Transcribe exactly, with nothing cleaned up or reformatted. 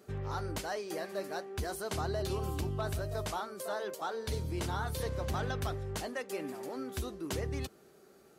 අන්දයි ඇඳගත් යස බලලුන් උපසක පන්සල් පල්ලි විනාශක බලපන් ඇඳගෙන උන් සුදු වෙදිල